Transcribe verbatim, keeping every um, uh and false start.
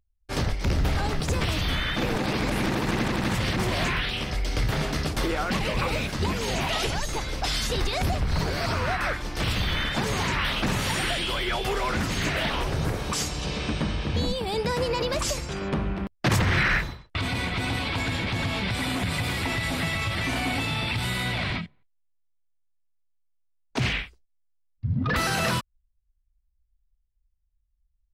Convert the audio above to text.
やるぞ。手が破られる。いい運動になりました。